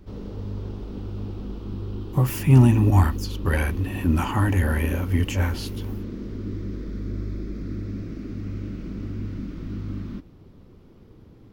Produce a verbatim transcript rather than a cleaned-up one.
or feeling warmth spread in the heart area of your chest.